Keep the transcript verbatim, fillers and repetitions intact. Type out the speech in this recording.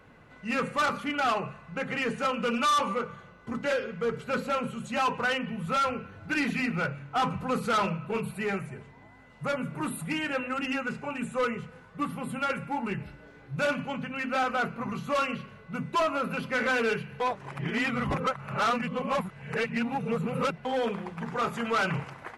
E a fase final da criação da nova prestação social para a inclusão dirigida à população com deficiências. Vamos prosseguir a melhoria das condições dos funcionários públicos, dando continuidade às progressões de todas as carreiras e do próximo ano.